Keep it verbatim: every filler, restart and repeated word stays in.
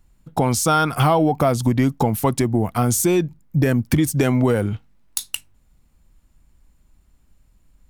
concern how workers go dey comfortable and say dem treat dem well.